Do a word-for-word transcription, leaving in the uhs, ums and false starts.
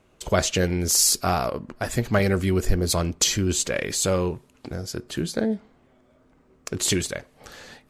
questions. Uh, I think my interview with him is on Tuesday. So is it Tuesday? It's Tuesday.